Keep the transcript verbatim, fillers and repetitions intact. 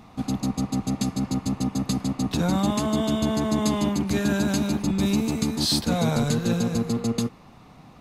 Don't get me started.